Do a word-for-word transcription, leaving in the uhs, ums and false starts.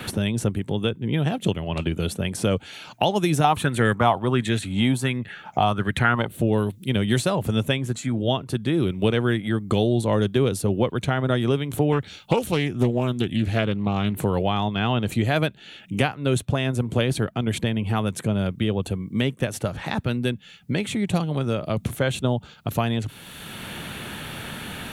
things. Some people that, you know, have children want to do those things. So all of these options are about really just using uh, the retirement for, you know, yourself and the things that you want to do and whatever your goals are to do it. So what retirement are you living for? Hopefully the one that you've had in mind for a while now. And if you haven't gotten those plans in place or understanding how that's going to be able to make that stuff happen, then make sure you're talking with a, a professional, a financial